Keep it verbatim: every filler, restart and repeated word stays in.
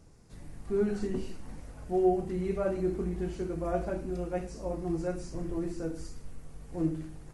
gültig, wo die jeweilige politische Gewalt halt ihre Rechtsordnung setzt und durchsetzt und